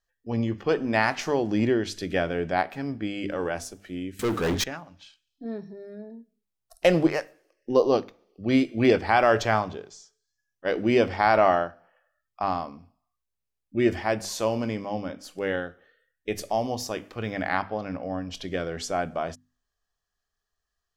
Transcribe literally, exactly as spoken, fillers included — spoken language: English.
when you put natural leaders together, that can be a recipe for great challenge. Mm-hmm. And we look, look, we we have had our challenges, right? We have had our, um, we have had so many moments where it's almost like putting an apple and an orange together side by side.